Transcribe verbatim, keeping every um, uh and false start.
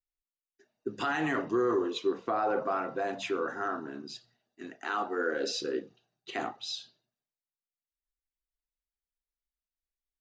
The pioneer brewers were Father Bonaventure Hermans and Alberic Kemps.